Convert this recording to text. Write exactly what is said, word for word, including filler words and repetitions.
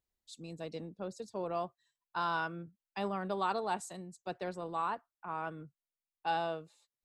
which means I didn't post a total. Um, I learned a lot of lessons, but there's a lot um, of